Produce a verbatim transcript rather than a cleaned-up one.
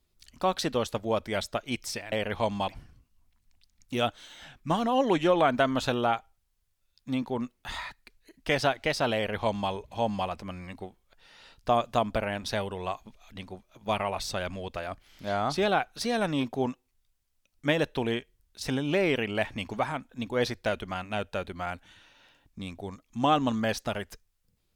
kaksitoistavuotiaasta itseään eri hommalla. Ja mä oon ollut jollain tämmöisellä niin kuin kesä, kesäleirihommalla, hommalla, tämmöinen niin kuin ta, Tampereen seudulla niin kuin Varalassa ja muuta. Ja siellä siellä niin kuin meille tuli sille leirille niin kuin vähän niin kuin esittäytymään, näyttäytymään niin kuin maailmanmestarit